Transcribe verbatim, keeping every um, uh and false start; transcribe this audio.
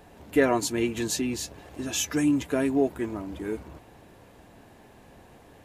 get on some agencies, there's a strange guy walking around here.